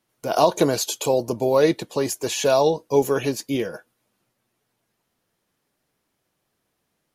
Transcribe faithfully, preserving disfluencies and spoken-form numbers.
The alchemist told the boy to place the shell over his ear.